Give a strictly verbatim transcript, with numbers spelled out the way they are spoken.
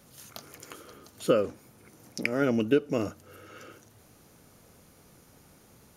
So, all right, I'm gonna dip my